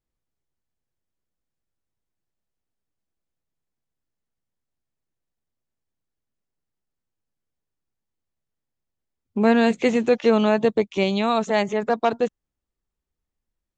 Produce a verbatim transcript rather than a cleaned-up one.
Bueno, es que siento que uno desde pequeño, o sea, en cierta parte